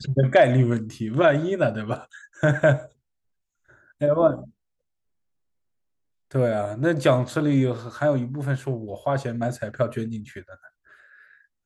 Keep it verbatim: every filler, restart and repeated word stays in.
是个概率问题，万一呢，对吧？哎，万，对啊，那奖池里有还有一部分是我花钱买彩票捐进去的呢。